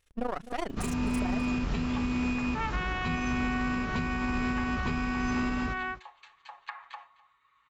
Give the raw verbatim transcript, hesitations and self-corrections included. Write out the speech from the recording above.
No offense, he said.